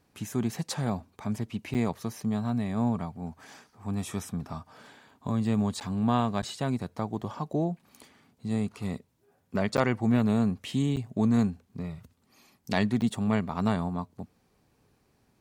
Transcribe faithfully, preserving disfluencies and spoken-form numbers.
빗소리 새쳐요. 밤새 비 피해 없었으면 하네요. 라고 보내주셨습니다. 어, 이제 뭐 장마가 시작이 됐다고도 하고, 이제 이렇게 날짜를 보면은 비 오는, 네, 날들이 정말 많아요. 막 뭐